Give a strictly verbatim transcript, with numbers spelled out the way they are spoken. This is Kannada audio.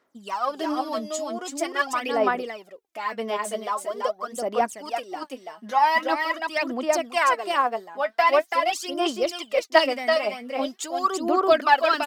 ಯಾವುದನ್ನು ಒಂಚೂರು ಚೆನ್ನಾಗಿ ಮಾಡಿಲ್ಲ ಇವರು. ಕ್ಯಾಬಿನೆಟ್ಸ್ ಎಲ್ಲ ಒಂದಕ್ಕೊಂದು ಸರಿಯಾಗಿ ಕೂತಿಲ್ಲ. ಡ್ರಾಯರ್ ನ ಪೂರ್ತಿಯಾಗಿ ಮುಚ್ಚಕ್ಕೆ ಆಗಲ್ಲ. ಒಟ್ಟಾರೆ ಎಷ್ಟು ಗೆಸ್ಟ್ ಆಗಿದೆ ಅಂದ್ರೆ ಒಂಚೂರು ದೂರ ಕೊಡಬಾರ್ದು